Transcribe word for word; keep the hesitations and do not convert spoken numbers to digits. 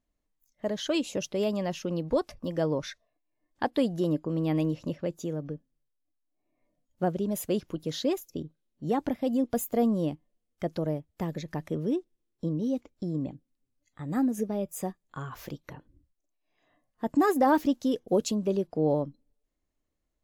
Хорошо еще, что я не ношу ни бот, ни галош, а то и денег у меня на них не хватило бы. Во время своих путешествий я проходил по стране, которая, так же, как и вы, имеет имя. Она называется Африка. От нас до Африки очень далеко.